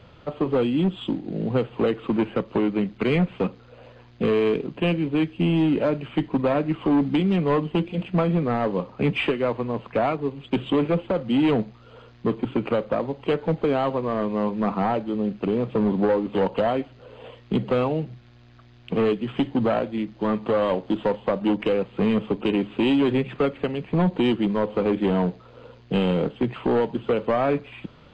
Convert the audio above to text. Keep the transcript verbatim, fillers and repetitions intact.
Graças a isso, um reflexo desse apoio da imprensa, é, eu tenho a dizer que a dificuldade foi bem menor do que a gente imaginava. A gente chegava nas casas, as pessoas já sabiam do que se tratava, porque acompanhava na, na, na rádio, na imprensa, nos blogs locais. Então, é, dificuldade quanto ao pessoal saber o que era censo, o que era receio, a gente praticamente não teve em nossa região. É, se a gente for observar,